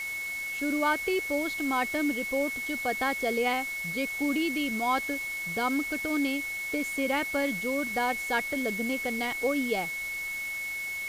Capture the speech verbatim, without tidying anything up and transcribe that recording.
शुरुआती postmortem report च पता चलेआ ऐ जे कुड़ी दी मौत दम घटोने ते सिरै पर जोरदार सट्ट लग्गने कन्नै होई ऐ।